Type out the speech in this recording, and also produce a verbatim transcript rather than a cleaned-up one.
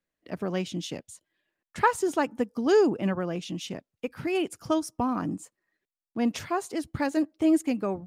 of relationships. Trust is like the glue in a relationship. It creates close bonds. When trust is present, things can go